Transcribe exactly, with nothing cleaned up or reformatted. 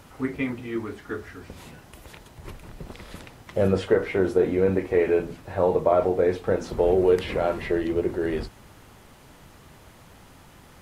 We came to you with scriptures. And the scriptures that you indicated held a Bible-based principle, which I'm sure you would agree is